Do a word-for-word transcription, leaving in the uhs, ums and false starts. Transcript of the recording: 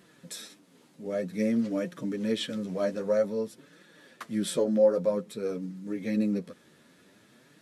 wide game, wide combinations, wide arrivals. You saw more about um, regaining the